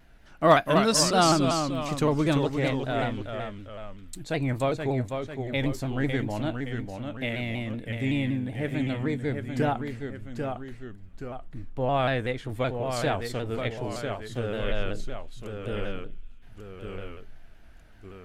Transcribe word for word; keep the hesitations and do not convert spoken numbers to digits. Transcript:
All right, in this um, um, tutorial, we're going to look at um, um, taking a vocal, a vocal adding some reverb on it, on it and, and then having the reverb duck, duck, duck by the actual vocal itself, so the actual self, so the, the, the, the, the